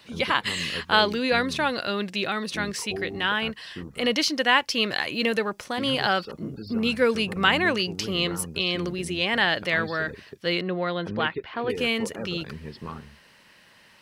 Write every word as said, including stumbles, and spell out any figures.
Yeah. Uh, Louis Armstrong owned the Armstrong Secret Nine. In addition to that team, uh, you know, there were plenty of Negro League minor league teams in Louisiana. There were the New Orleans Black Pelicans, the